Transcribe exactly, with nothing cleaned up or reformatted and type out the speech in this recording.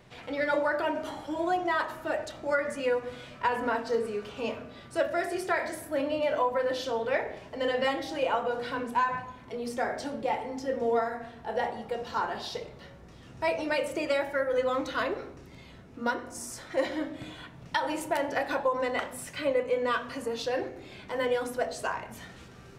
And you're gonna work on pulling that foot towards you as much as you can. So at first you start just slinging it over the shoulder, and then eventually elbow comes up and you start to get into more of that Ekapada shape. Right, you might stay there for a really long time, months. At least spend a couple minutes kind of in that position, and then you'll switch sides.